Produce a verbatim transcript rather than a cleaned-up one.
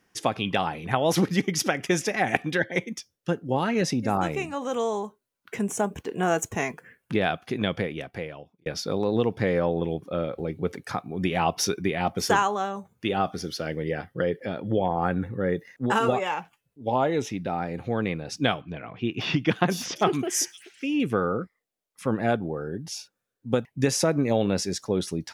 fucking dying. How else would you expect this to end, right? But why is he He's dying? Looking a little consumptive. No, that's pink. Yeah, no, pale. Yeah, pale. Yes, a little pale, a little uh, like with the the opposite, the opposite, sallow, the opposite sanguine. Yeah, right. Uh, wan, right. W- oh wh- yeah. Why is he dying? Horniness? No, no, no. He he got some fever from Edwards, but this sudden illness is closely